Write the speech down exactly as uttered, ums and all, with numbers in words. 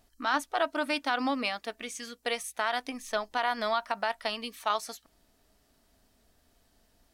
Mas, para aproveitar o momento, é preciso prestar atenção para não acabar caindo em falsas